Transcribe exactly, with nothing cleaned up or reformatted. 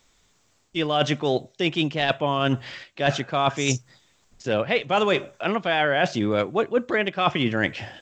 theological thinking cap on, got your coffee. So, hey, by the way, I don't know if I ever asked you, uh, what, what brand of coffee do you drink?